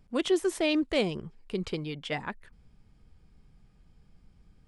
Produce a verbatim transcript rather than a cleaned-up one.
which is the same thing," continued Jack.